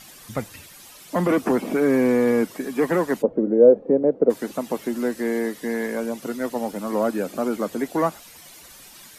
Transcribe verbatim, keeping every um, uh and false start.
Aparte. Hombre, pues eh, yo creo que posibilidades tiene, pero que es tan posible que, que haya un premio como que no lo haya, ¿sabes? La película